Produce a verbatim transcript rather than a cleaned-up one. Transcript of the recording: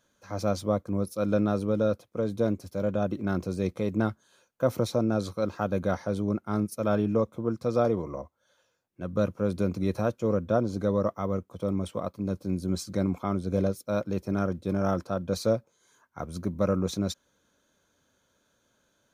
ተሓሳስባ ክንወጸለና ዝበለት ፕሬዝዳንት ተረዳዲእና እንተ ዘይከይድና ከፍረሰና ዝኽእል ሓደጋ ሕዝውን አንጸላሊሎ ክብል ተዛሪቡሎ ነበር ፕሬዝዳንት ጌታቸው ረዳን ዝገበሩ አበርክቶን መስዋዕትነትን ዝምስገን ምዃኑ ዝገለጸ ሌተናል ጀነራል ታደሰ ኣብ ዝግበረሉ ስነ